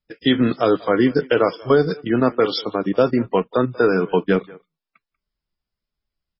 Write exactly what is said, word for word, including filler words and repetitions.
Ibn al-Farid era juez y una personalidad importante del gobierno.